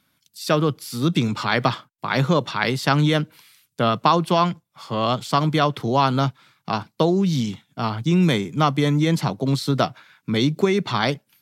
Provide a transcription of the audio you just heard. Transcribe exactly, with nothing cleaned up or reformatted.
叫做子品牌吧，白鹤牌香烟的包装和商标图案呢，啊，都以啊英美那边烟草公司的玫瑰牌